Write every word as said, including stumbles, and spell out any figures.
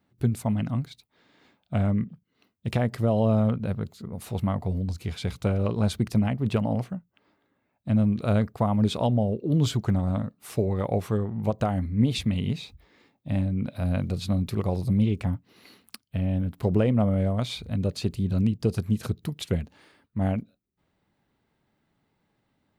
punt van mijn angst. Um, ik kijk wel, uh, dat heb ik volgens mij ook al honderd keer gezegd, uh, Last Week Tonight met John Oliver. En dan uh, kwamen dus allemaal onderzoeken naar voren over wat daar mis mee is. En uh, dat is dan natuurlijk altijd Amerika. En het probleem daarmee was, en dat zit hier dan niet, dat het niet getoetst werd. Maar